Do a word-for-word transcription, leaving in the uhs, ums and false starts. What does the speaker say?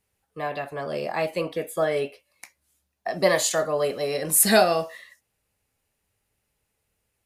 No, definitely. I think it's like been a struggle lately. And so